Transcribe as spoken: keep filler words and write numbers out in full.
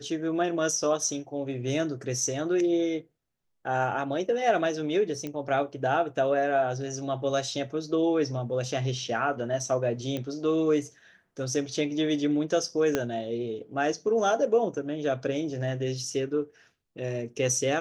tive uma irmã só, assim, convivendo, crescendo, e a, a mãe também era mais humilde, assim, comprava o que dava e tal, era às vezes uma bolachinha para os dois, uma bolachinha recheada, né, salgadinha para os dois, então sempre tinha que dividir muitas coisas, né, e, mas por um lado é bom também, já aprende, né, desde cedo, é, que é certo,